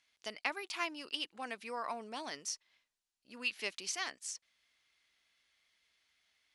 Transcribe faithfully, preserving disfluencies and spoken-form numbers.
then every time you eat one of your own melons, you eat fifty cents.